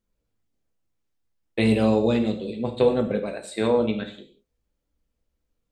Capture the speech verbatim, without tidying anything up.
Pero bueno, tuvimos toda una preparación, imagínate.